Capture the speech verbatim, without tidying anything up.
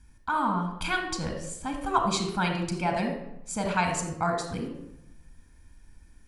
"Ah, Countess, I thought we should find you together," said Hyacinth archly.